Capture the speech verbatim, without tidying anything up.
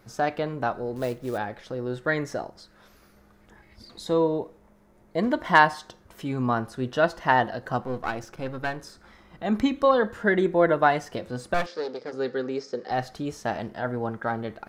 Second, that will make you actually lose brain cells. So in the past few months, we just had a couple of ice cave events, and people are pretty bored of ice caves, especially because they've released an S T set and everyone grinded